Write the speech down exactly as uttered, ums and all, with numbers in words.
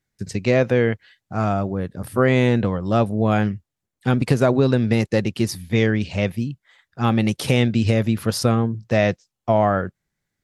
together uh, with a friend or a loved one, um, because I will admit that it gets very heavy, um, and it can be heavy for some that are